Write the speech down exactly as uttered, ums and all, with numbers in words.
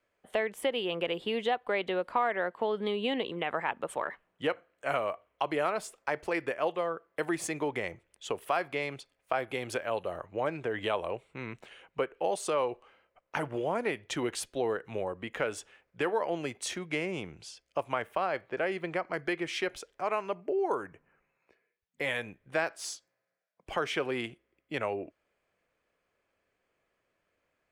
Third City and get a huge upgrade to a card or a cool new unit you've never had before. Yep. Uh, I'll be honest, I played the Eldar every single game. So five games, five games of Eldar. One, they're yellow. Hmm. But also, I wanted to explore it more because there were only two games of my five that I even got my biggest ships out on the board. And that's partially, you know,